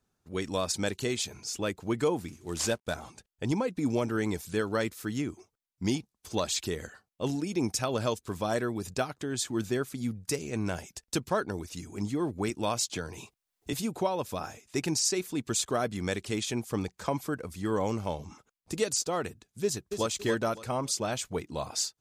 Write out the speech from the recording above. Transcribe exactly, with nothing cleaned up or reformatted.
weight loss medications like Wegovy or Zepbound, and you might be wondering if they're right for you. Meet PlushCare, a leading telehealth provider with doctors who are there for you day and night to partner with you in your weight loss journey. If you qualify, they can safely prescribe you medication from the comfort of your own home. To get started, visit plushcare.com slash weight loss.